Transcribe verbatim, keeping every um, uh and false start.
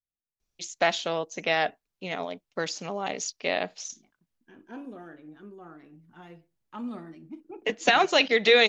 special to get, you know, like personalized gifts. Yeah. I'm, I'm learning. I'm learning. I I'm learning. It sounds like you're doing